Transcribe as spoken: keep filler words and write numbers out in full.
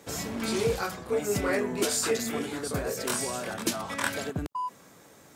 Jadi aku mau main di sini.